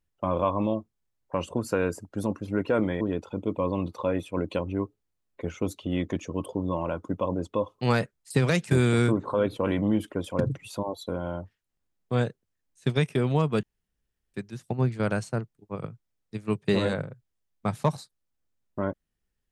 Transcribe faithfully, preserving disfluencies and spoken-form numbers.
Enfin, rarement. Enfin, je trouve que ça- c'est de plus en plus le cas, mais il y a très peu, par exemple, de travail sur le cardio, quelque chose qui, que tu retrouves dans la plupart des sports. Ouais, c'est vrai C'est surtout que le travail sur les muscles, sur la puissance. euh, ouais, c'est vrai que moi, bah, ça fait deux, trois mois que je vais à la salle pour euh, développer Ouais, euh, ma force. ouais.